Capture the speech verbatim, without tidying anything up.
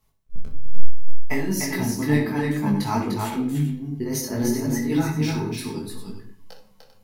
Alice kann unerkannt vom Tatort fliehen, lässt allerdings ihre Handschuhe zurück.